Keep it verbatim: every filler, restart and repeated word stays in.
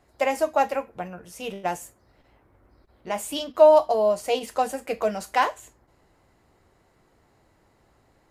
tres o cuatro, bueno, sí, las, las cinco o seis cosas que conozcas.